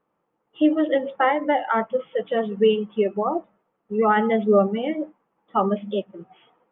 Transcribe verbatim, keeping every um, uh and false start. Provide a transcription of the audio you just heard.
He was inspired by artists such as Wayne Thiebaud, Johannes Vermeer, Thomas Eakins.